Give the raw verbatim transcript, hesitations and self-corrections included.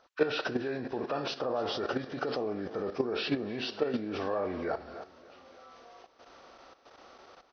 Escrigué importants treballs de crítica de la literatura sionista i israeliana.